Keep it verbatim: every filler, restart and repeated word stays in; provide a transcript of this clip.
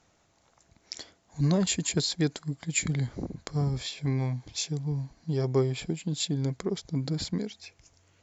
у нас сейчас свет выключили по всему селу я боюсь очень сильно просто до смерти